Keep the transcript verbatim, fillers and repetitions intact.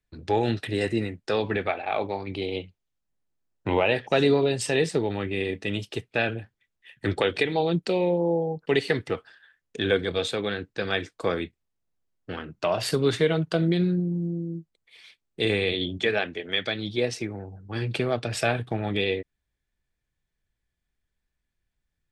boom, que ya tienen todo preparado, como que igual es cuático pensar eso, como que tenéis que estar en cualquier momento, por ejemplo, lo que pasó con el tema del COVID. Bueno, todos se pusieron también, eh, y yo también me paniqué así como, bueno, ¿qué va a pasar? Como que